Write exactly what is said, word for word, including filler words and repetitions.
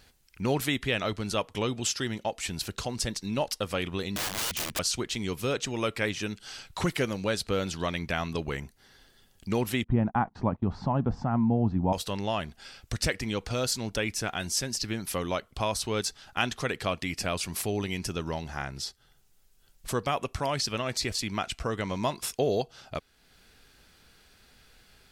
NordVPN opens up global streaming options for content not available in by switching your virtual location quicker than Wes Burns running down the wing. NordVPN acts like your cyber Sam Morsey whilst online, protecting your personal data and sensitive info like passwords and credit card details from falling into the wrong hands. For about the price of an I T F C match program a month, or a